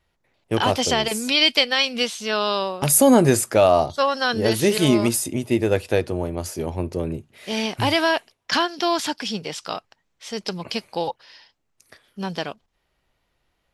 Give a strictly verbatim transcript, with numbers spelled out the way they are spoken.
よかった私あれ見です。れてないんですあ、よ。そうなんですか。いや、そうなんでぜひ見すよ。せ、見ていただきたいと思いますよ、本当に。えーあれは感動作品ですか？それとも結構、なんだろう。